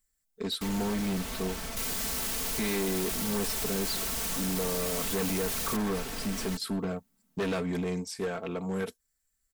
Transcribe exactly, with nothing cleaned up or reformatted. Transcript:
Es un movimiento que muestra eso, la realidad cruda, sin censura, de la violencia, a la muerte,